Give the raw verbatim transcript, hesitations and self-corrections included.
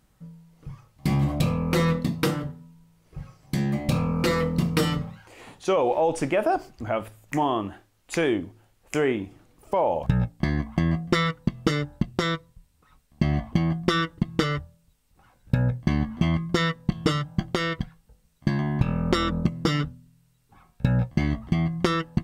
So all together, we have one, two, three, four.